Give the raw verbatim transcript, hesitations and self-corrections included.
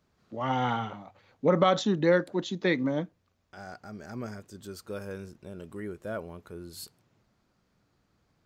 Wow. What about you, Derek? What you think, man? I, I'm, I'm gonna have to just go ahead and, and agree with that one because